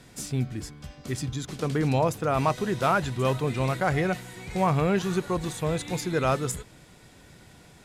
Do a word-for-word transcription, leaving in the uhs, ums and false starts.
simples. Esse disco também mostra a maturidade do Elton John na carreira, com arranjos e produções consideradas